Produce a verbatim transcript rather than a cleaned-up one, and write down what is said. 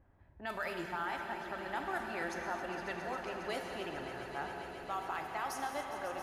Number eighty-five comes from the number of years the company's been working with Feeding America. About five thousand of it will go to